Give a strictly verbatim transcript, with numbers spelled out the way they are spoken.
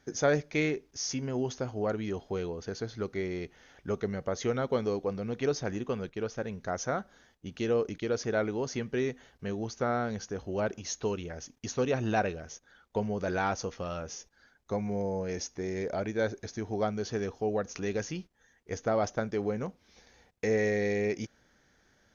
¿Sabes qué? Sí me gusta jugar videojuegos. Eso es lo que, lo que me apasiona cuando, cuando no quiero salir, cuando quiero estar en casa y quiero, y quiero hacer algo. Siempre me gustan este, jugar historias, historias largas, como The Last of Us, como este, ahorita estoy jugando ese de Hogwarts Legacy. Está bastante bueno. Eh,